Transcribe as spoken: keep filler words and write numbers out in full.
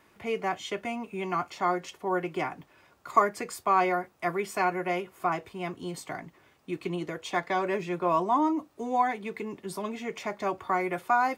pay that shipping, you're not charged for it again. Cards expire every Saturday, five p m Eastern. You can either check out as you go along, or you can, as long as you're checked out prior to five,